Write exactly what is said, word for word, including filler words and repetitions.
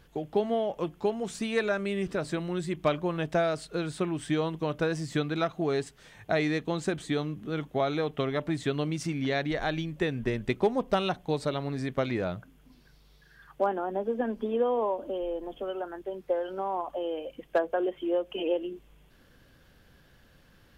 ¿Cómo, cómo sigue la administración municipal con esta resolución, con esta decisión de la juez ahí de Concepción, del cual le otorga prisión domiciliaria al intendente? ¿Cómo están las cosas en la municipalidad? Bueno, en ese sentido, eh, nuestro reglamento interno eh, está establecido que el